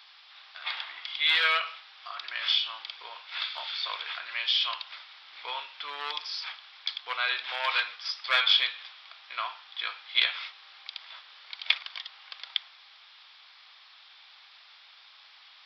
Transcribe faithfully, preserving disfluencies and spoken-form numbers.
And here animation bone oh sorry animation bone tools, bone edit mode, and stretch it, you know, here.